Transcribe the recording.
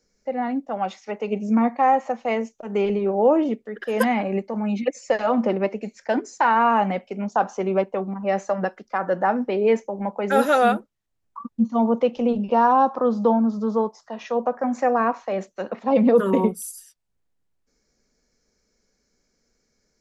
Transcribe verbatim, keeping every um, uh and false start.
Então, acho que você vai ter que desmarcar essa festa dele hoje, porque, né, ele tomou injeção, então ele vai ter que descansar, né, porque não sabe se ele vai ter alguma reação da picada da vespa, alguma coisa uhum. assim. Então eu vou ter que ligar para os donos dos outros cachorros para cancelar a festa. Ai, meu Nossa. Deus.